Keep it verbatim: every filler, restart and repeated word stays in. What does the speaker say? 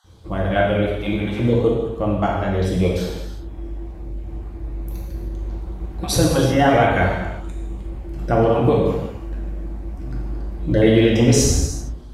mooy dangaa dolli tim bi ci bokkut kon baax na nga sujjóot ku sëlmal ci ñaar rakka tawaram ko day julli timis